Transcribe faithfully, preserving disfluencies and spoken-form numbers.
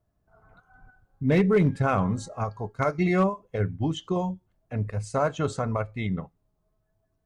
Neighboring towns are Coccaglio, El Busco, and Cassaggio San Martino.